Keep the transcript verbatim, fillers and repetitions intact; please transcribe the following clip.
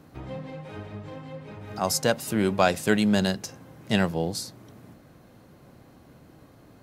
I'll step through by thirty minute intervals.